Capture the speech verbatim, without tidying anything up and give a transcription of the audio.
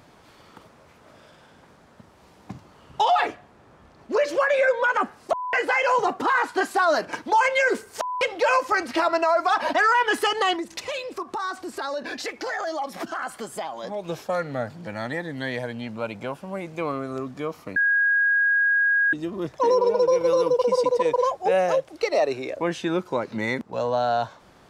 Oi! Which one of you motherfuckers ate all the pasta salad? My new f***ing girlfriend's coming over and her M S N name is Keen for Pasta Salad. She clearly loves pasta salad. Hold the phone, mate, Benoni. I didn't know you had a new bloody girlfriend. What are you doing with a little girlfriend? You give her a little kissy too. Uh, Get out of here. What does she look like, man? Well, uh,